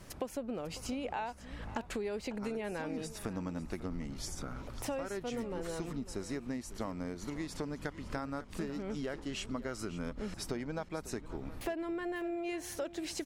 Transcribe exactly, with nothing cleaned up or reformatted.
sposobności, a, a czują się gdynianami. Co jest fenomenem tego miejsca? Co jest Parę fenomenem? Dźwigów, suwnice z jednej strony, z drugiej strony kapitana, ty mhm. i jakieś magazyny. Stoimy na placyku. Fenomenem jest oczywiście